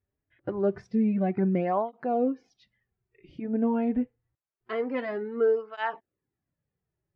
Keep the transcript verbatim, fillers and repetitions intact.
It looks to be like a male ghost, humanoid. I'm gonna move up